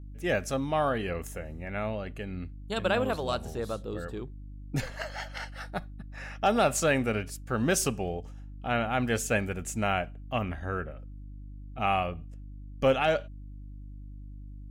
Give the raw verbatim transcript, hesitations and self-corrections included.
Yeah, it's a Mario thing, you know, like in yeah, in but I would have a lot to say about those where... too. I'm not saying that it's permissible. I'm just saying that it's not unheard of. Uh, but I,